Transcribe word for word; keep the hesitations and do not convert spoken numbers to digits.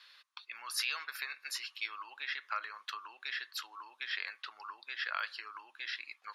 Im Museum befinden sich geologische, paläontologische, zoologische, entomologische, archäologische, ethno